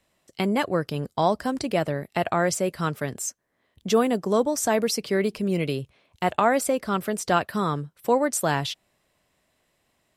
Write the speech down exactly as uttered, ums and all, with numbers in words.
and networking all come together at R S A Conference. Join a global cybersecurity community at rsconference.com forward slash